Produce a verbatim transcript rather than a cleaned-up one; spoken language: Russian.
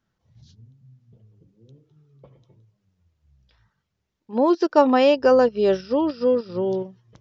музыка в моей голове жу жу жу